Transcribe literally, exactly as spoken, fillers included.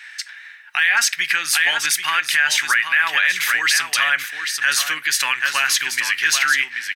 I ask because I while ask this because podcast while this right podcast now and for right some time has focused on classical music history,